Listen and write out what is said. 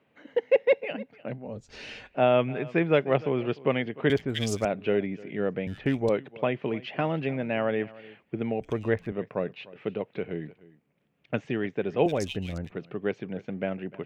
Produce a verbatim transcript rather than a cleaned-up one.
I, I was. Um, it seems like Russell was responding to criticisms about Jodie's era being too woke, playfully challenging the narrative with a more progressive approach for Doctor Who, a series that has always been known for its progressiveness and boundary push.